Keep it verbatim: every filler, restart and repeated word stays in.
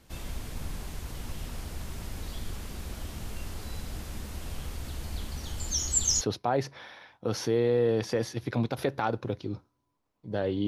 seus pais, você, você, você fica muito afetado por aquilo. Daí